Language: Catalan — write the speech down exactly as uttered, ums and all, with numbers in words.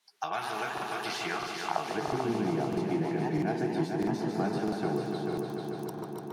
Abans de la competició, els rècords mundials i de campionats existents van ser els següents.